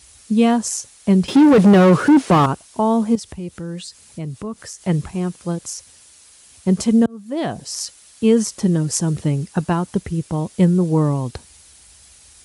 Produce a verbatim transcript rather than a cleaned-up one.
Yes, and he would know who bought all his papers and books and pamphlets. And to know this is to know something about the people in the world.